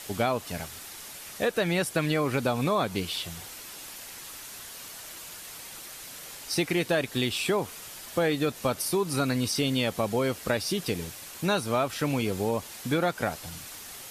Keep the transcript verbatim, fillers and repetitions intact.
бухгалтером. Это место мне уже давно обещано. Секретарь Клещев пойдет под суд за нанесение побоев просителю, назвавшему его бюрократом.